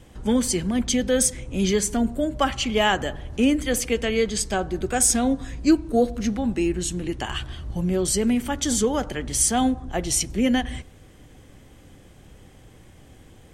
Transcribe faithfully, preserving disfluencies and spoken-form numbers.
vão ser mantidas em gestão compartilhada entre a Secretaria de Estado de Educação e o Corpo de Bombeiros Militar. Romeu Zema enfatizou a tradição, a disciplina